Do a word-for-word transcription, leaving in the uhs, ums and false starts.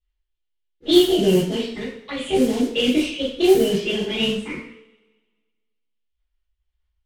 Vídeo respuesta al seu nom és descriptiu de la seva aparença.